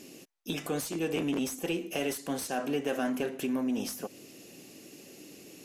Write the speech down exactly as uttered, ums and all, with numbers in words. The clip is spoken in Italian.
Il Consiglio dei Ministri è responsabile davanti al Primo Ministro.